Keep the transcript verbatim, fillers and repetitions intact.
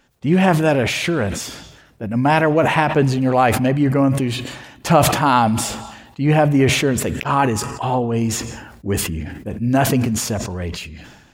Do you have that assurance that no matter what happens in your life, maybe you're going through tough times, do you have the assurance that God is always with you, that nothing can separate you?